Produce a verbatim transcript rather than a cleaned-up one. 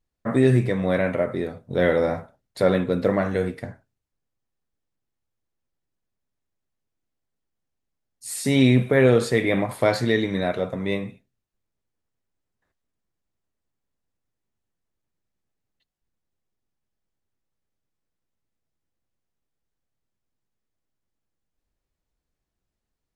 rápidos y que mueran rápido, de verdad. O sea, le encuentro más lógica. Sí, pero sería más fácil eliminarla también.